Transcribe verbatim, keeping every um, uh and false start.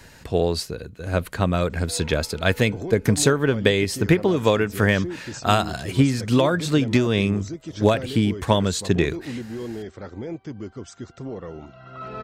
polls that have come out have suggested. I think the conservative base, the people who voted for him, uh, he's largely doing what he promised to do.